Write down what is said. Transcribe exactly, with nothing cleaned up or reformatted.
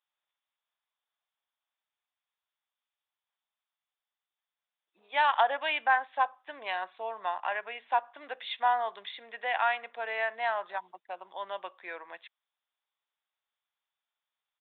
Ya arabayı ben sattım ya, sorma. Arabayı sattım da pişman oldum. Şimdi de aynı paraya ne alacağım bakalım, ona bakıyorum açık.